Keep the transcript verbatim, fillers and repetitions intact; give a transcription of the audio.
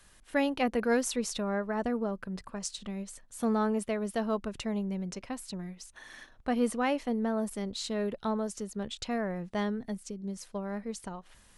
Frank at the grocery store rather welcomed questioners, so long as there was the hope of turning them into customers. But his wife and Millicent showed almost as much terror of them as did Miss Flora herself.